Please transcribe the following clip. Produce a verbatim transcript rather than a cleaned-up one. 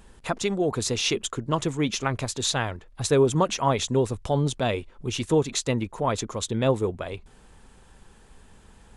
Captain Walker says ships could not have reached Lancaster Sound, as there was much ice north of Ponds Bay, which he thought extended quite across to Melville Bay.